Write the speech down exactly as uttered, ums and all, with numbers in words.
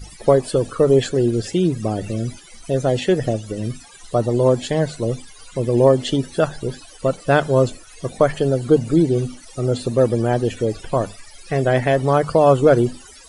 quite so courteously received by him as I should have been by the Lord Chancellor or the Lord Chief Justice, but that was a question of good breeding on the suburban magistrate's part, and I had my claws ready